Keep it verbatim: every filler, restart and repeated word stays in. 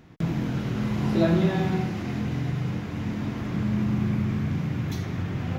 Istilahnya